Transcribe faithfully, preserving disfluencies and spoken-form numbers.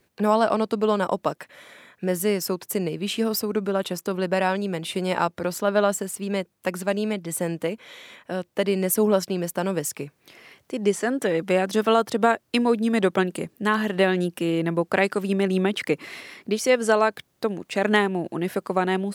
No ale ono to bylo naopak. Mezi soudci nejvyššího soudu byla často v liberální menšině a proslavila se svými takzvanými disenty, tedy nesouhlasnými stanovisky. Ty disenty vyjadřovala třeba i módními doplňky, náhrdelníky nebo krajkovými límečky. Když si je vzala k tomu černému unifikovanému